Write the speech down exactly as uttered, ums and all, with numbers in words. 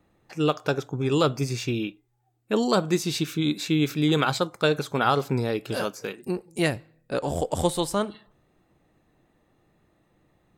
اللقطه كتكون يلاه بديتي شي يلاه بديتي شي في شي فيلم عشر دقائق كتكون عارف النهايه كيفاش غتسالي. ياه خصوصا